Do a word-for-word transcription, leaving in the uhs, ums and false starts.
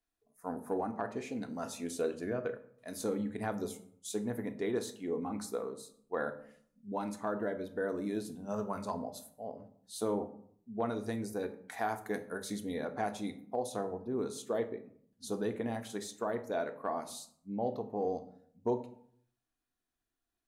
for, for one partition and less use set to the other. And so you can have this significant data skew amongst those where one's hard drive is barely used and another one's almost full. So one of the things that Kafka, or excuse me, Apache Pulsar will do is striping. So they can actually stripe that across multiple book